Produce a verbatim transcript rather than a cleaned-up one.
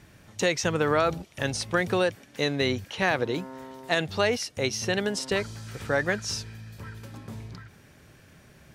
Take some of the rub and sprinkle it in the cavity and place a cinnamon stick for fragrance